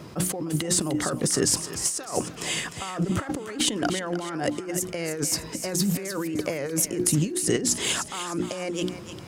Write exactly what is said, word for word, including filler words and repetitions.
for medicinal purposes. So, uh, the preparation of marijuana is as as varied as its uses, um, and it